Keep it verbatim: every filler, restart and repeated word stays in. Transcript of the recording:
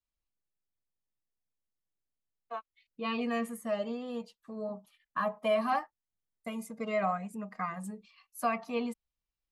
E aí nessa série, tipo, a Terra tem super-heróis, no caso, só que eles